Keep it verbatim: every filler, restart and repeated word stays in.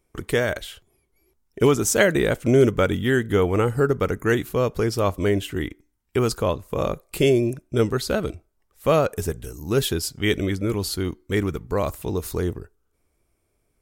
the cash. It was a Saturday afternoon about a year ago when I heard about a great pho place off Main Street. It was called Pho King Number seven. Pho is a delicious Vietnamese noodle soup made with a broth full of flavor.